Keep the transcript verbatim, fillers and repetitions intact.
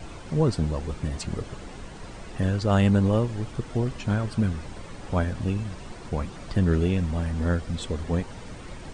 I was in love with Nancy River, as I am in love with the poor child's memory, quietly, quite tenderly in my American sort of way.